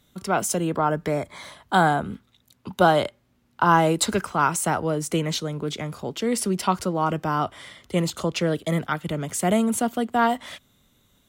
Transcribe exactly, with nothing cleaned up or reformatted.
talked about study abroad a bit, um, but I took a class that was Danish language and culture. So we talked a lot about Danish culture, like in an academic setting and stuff like that.